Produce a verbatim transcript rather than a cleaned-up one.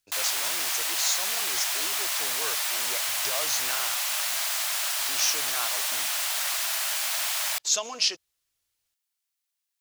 Thessalonians that if someone is able to work and yet does not, he should not eat. Someone should